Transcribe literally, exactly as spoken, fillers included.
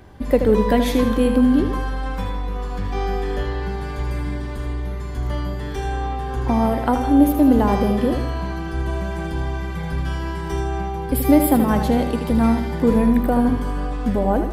कटोरी का शेप दे दूंगी और अब हम इसमें मिला देंगे। इसमें समा जाए इतना पूरण का बॉल।